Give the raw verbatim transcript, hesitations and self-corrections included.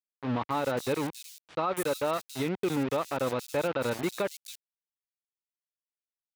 ಮಹಾರಾಜರು ಸಾವಿರದ ಎಂಟುನೂರ ಅರವತ್ತೆರಡರಲ್ಲಿ ಕಟ್